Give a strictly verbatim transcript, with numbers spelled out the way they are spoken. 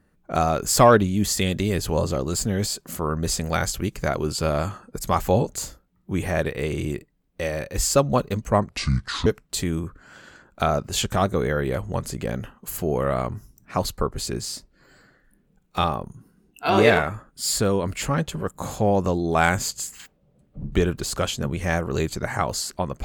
Uh, sorry to you, Sandy, as well as our listeners for missing last week. That was uh, that's my fault. We had a a, a somewhat impromptu trip to uh, the Chicago area once again for um, house purposes. Um, oh, yeah. yeah. So I'm trying to recall the last bit of discussion that we had related to the house on the